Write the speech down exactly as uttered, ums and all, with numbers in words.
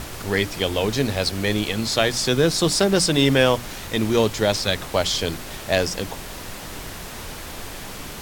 great theologian, has many insights to this. So send us an email and we'll address that question as a